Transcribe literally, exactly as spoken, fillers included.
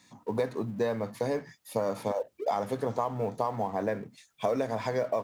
وجات قدّامك فاهم؟ ف ف على فكرة طعمه طعمه عالمي. هاقول لك على حاجة